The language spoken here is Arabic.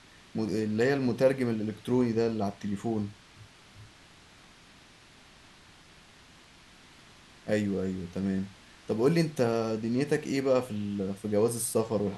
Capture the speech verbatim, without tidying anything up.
م- اللي هي المترجم الالكتروني ده اللي على التليفون. ايوه ايوه تمام. طب قول لي انت، دنيتك ايه بقى في ال- في جواز السفر